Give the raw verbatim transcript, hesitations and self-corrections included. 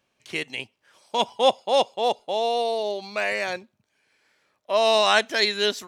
kidney. Oh, ho, ho, ho, ho, man. Oh, I tell you this,